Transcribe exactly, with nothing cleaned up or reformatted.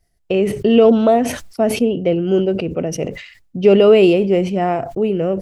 Es lo más fácil del mundo que hay por hacer. Yo lo veía y yo decía, uy, no,